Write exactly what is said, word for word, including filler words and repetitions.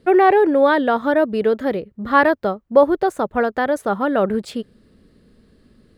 କରୋନାର ନୂଆ ଲହର ବିରୋଧରେ ଭାରତ ବହୁତ ସଫଳତାର ସହ ଲଢ଼ୁଛି ।